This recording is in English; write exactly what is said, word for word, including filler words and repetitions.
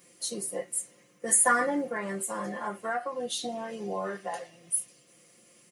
Massachusetts, the son and grandson of Revolutionary War veterans.